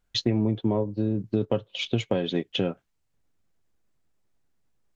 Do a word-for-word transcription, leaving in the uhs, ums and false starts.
isto é muito mal de- da parte dos teus pais, digo já.